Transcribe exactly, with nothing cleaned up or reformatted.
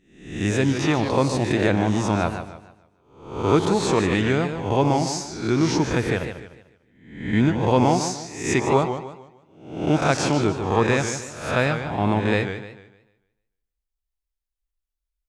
Les amitiés entre hommes sont également mises en avant. Retour sur les meilleures romances de nos shows préférés. Une romance, c'est quoi? Contraction de brothers, frères en anglais.